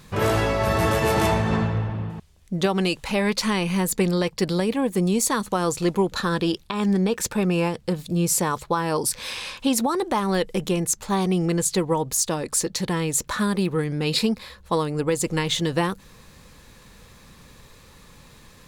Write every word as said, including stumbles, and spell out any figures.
Dominic Perrottet has been elected leader of the New South Wales Liberal Party and the next Premier of New South Wales. He's won a ballot against Planning Minister Rob Stokes at today's party room meeting following the resignation of out